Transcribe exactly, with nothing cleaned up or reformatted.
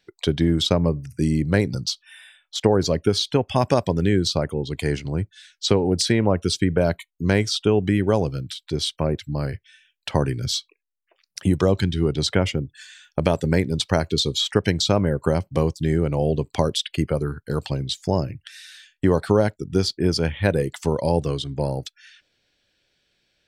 to do some of the maintenance. Stories like this still pop up on the news cycles occasionally, so it would seem like this feedback may still be relevant despite my tardiness. You broke into a discussion about the maintenance practice of stripping some aircraft, both new and old, of parts to keep other airplanes flying. You are correct that this is a headache for all those involved.